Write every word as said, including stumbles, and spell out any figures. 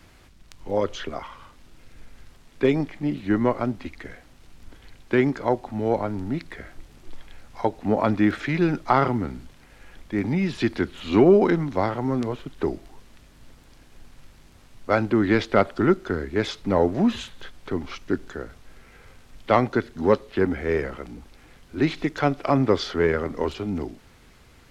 Ratschlag. Denk niet jummer an Dicke. Denk auch more an Micke. Auch more an die vielen Armen, die nie sittet so im Warmen was du. Wenn du jetzt dat Glücke, jetzt nou wusst zum Stücke, danket Gott dem Herren, Lichte kann anders wären als nu.